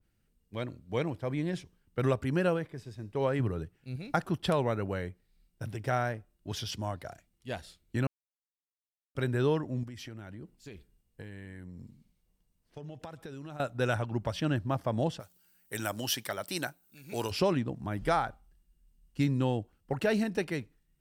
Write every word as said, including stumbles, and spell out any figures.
Bueno, bueno, está bien eso. Pero la primera vez que se sentó ahí, brother, mm-hmm. I could tell right away that the guy was a smart guy. Yes. You know, emprendedor, un visionario. Sí. Eh, formó parte de una de las agrupaciones más famosas en la música latina, mm-hmm. Oro Sólido, My God. ¿Quién no? Porque hay gente que